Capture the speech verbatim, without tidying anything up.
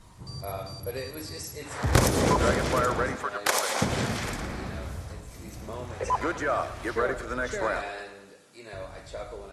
Um, but it was just, it's... Dragonfire ready for deployment. You know, it's these moments... Good job. Get sure, ready for the next sure. round. And, you know, I chuckle when